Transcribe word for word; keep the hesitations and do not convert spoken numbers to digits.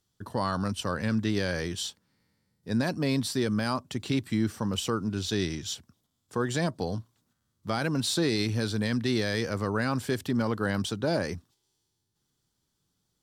requirements are M D As, and that means the amount to keep you from a certain disease. For example, vitamin C has an M D A of around fifty milligrams a day.